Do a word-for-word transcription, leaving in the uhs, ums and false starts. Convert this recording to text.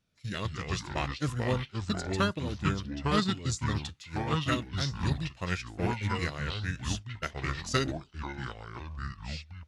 Yeah, just about everyone, it's Turbulent here, as it is linked to your account, and you'll be punished for A P I abuse. That being said,